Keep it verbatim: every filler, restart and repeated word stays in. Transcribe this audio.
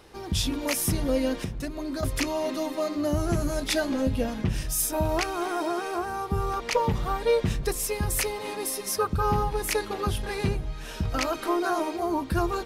Чи ма сила я те мангав тодована чалагяр Савала похари те си асини виси скакова се колаш ми Ако на му кава